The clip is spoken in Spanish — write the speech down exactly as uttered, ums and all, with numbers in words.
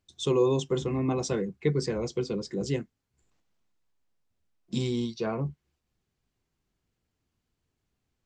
solo dos personas más la sabían, que pues eran las personas que la hacían. Y ya,